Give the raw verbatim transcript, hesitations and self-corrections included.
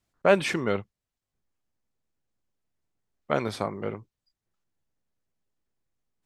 Ben düşünmüyorum. Ben de sanmıyorum.